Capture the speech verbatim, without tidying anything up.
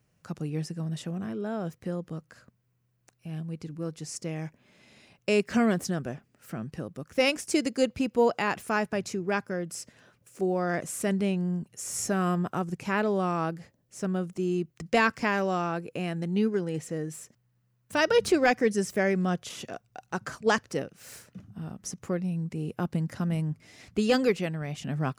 a couple of years ago on the show, and I love Pillbook. And we did We'll Just Stare, a current number from Pillbook. Thanks to the good people at five by two Records for sending some of the catalog, some of the, the back catalog and the new releases. five by two Records is very much a, a collective uh, supporting the up-and-coming, the younger generation of rock